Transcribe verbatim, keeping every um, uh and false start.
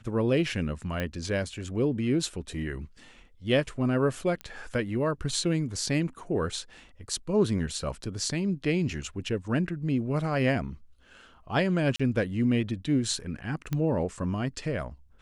the relation of my disasters will be useful to you. Yet when I reflect that you are pursuing the same course, exposing yourself to the same dangers which have rendered me what I am, I imagine that you may deduce an apt moral from my tale.